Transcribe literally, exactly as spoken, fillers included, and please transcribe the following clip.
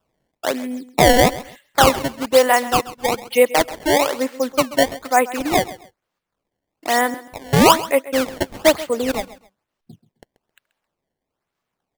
Um, or how should we design that JPEG for? We fulfill this criteria, and now it is successfully run.